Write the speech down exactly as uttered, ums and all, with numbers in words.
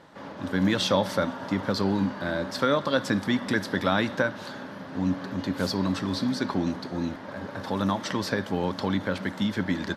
Und wenn wir es schaffen, die Person äh, zu fördern, zu entwickeln, zu begleiten und, und die Person am Schluss rauskommt und einen tollen Abschluss hat, der tolle Perspektiven bildet,